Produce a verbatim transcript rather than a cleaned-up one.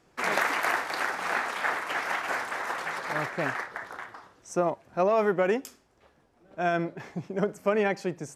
Okay. So, hello everybody. Um, you know, it's funny actually to